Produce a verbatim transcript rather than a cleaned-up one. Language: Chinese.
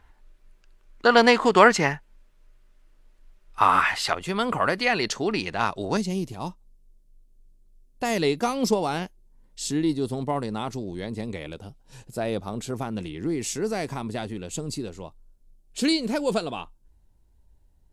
乐乐内裤多少钱？啊，小区门口的店里处理的，五块钱一条。戴磊刚说完，石丽就从包里拿出五元钱给了他。在一旁吃饭的李瑞实在看不下去了，生气地说：“石丽，你太过分了吧！